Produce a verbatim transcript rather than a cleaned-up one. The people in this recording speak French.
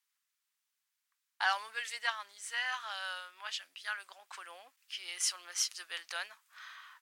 Alors mon belvédère en Isère, euh, moi j'aime bien le Grand Colomb, qui est sur le massif de Beldon.